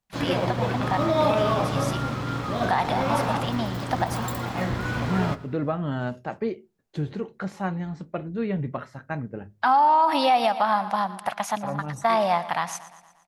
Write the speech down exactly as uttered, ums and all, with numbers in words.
Itu bukan karena dari sisi keadaannya seperti ini, gitu nggak sih? Nah, betul banget. Tapi justru kesan yang seperti itu yang dipaksakan gitu lah. Oh iya iya paham paham. Terkesan memaksa Termasuk ya keras.